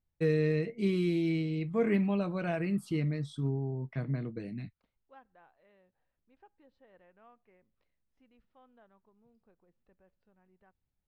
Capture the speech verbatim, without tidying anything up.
eh, e vorremmo lavorare insieme su Carmelo Bene. Guarda, eh, mi fa piacere, no, che si diffondano comunque queste personalità